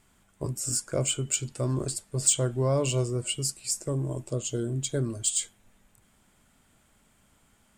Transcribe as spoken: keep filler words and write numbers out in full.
Odzyskawszy przytomność, spostrzegła, że ze wszystkich stron otacza ją ciemność.